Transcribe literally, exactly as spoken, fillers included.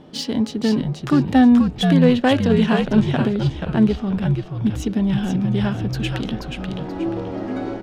Schön, dann. Gut, dann spiele ich weiter die Harfe. Und habe ich angefangen, mit sieben Jahren die Harfe zu spielen.